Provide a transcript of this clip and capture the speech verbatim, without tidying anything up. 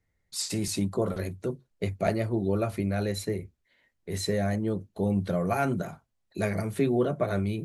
Sí, sí, correcto. España jugó la final ese, ese año contra Holanda. La gran figura para mí